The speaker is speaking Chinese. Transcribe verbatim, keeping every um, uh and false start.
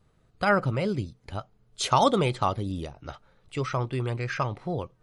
但是可没理他，瞧都没瞧他一眼呢，就上对面这上铺了。